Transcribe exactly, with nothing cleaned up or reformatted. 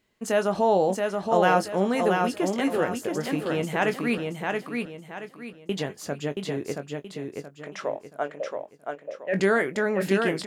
as a whole, as a whole allows only the allows weakest only inference that Rafikian had agreed and had agreed and had agreed agent subject to its subject to its control uncontrol uncontrol. During during Rafikian's